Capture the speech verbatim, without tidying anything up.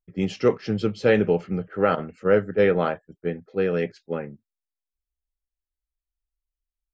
The instructions obtainable from the Quran for everyday life have been clearly explained.